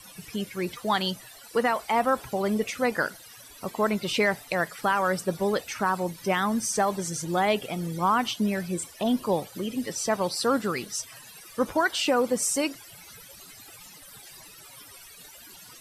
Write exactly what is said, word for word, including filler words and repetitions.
the P three twenty without ever pulling the trigger. According to Sheriff Eric Flowers, the bullet traveled down Seldis' leg and lodged near his ankle, leading to several surgeries. Reports show the SIG